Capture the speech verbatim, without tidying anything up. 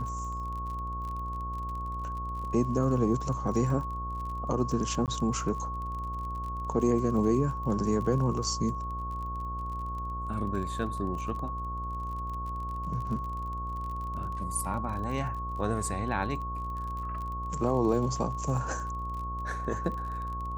ايه الدولة اللي بيطلق عليها أرض الشمس المشرقة؟ كوريا الجنوبية ولا اليابان ولا الصين؟ أرض الشمس المشرقة. مهم. آه، أنت بتصعب عليا وأنا بسهل عليك. لا والله ما صعبتها.